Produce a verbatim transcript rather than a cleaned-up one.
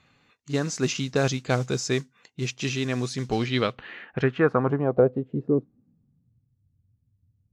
jen slyšíte a říkáte si, ještě, že ji nemusím používat. Řeč je samozřejmě o trati číslo